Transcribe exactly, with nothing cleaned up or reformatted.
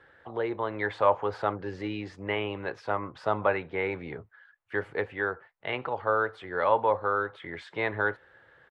labeling yourself with some disease name that some somebody gave you. If your if your ankle hurts or your elbow hurts or your skin hurts,